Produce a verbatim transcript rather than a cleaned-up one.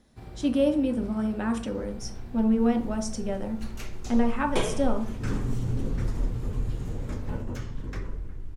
She gave me the volume afterwards, when we went west together, and I have it still.